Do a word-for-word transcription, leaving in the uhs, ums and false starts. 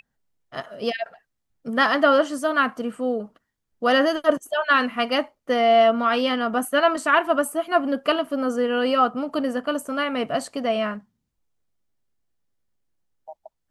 آه، يعني لا، انت ما تقدرش تستغنى عن التليفون، ولا تقدر تستغنى عن حاجات آه، معينة. بس انا مش عارفة، بس احنا بنتكلم في النظريات، ممكن الذكاء الاصطناعي ما يبقاش كده يعني.